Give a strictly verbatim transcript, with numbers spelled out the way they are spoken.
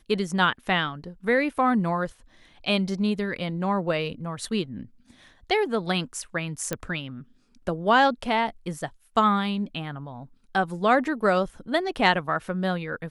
It is not found very far north, and neither in Norway nor Sweden. There the lynx reigns supreme. The wildcat is a fine animal, of larger growth than the cat of our familiar